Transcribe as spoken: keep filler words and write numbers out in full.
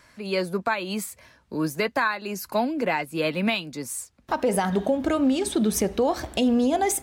do país. Os detalhes com Graziele Mendes. Apesar do compromisso do setor, em Minas